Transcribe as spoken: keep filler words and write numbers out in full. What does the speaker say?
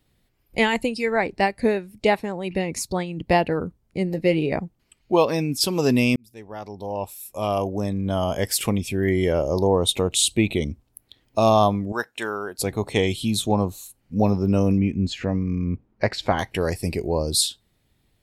And I think you're right. That could have definitely been explained better in the video. Well, and some of the names they rattled off uh, when uh, X twenty-three uh, Allura starts speaking. Um, Richter, it's like, okay, he's one of one of the known mutants from X Factor, I think it was.